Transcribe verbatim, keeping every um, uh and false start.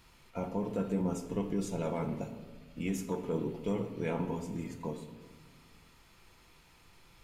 Aporta temas propios a la banda y es coproductor de ambos discos.